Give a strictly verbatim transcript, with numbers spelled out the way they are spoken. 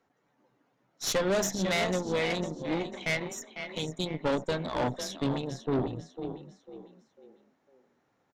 Shirtless man wearing blue pants painting bottom of swimming pool.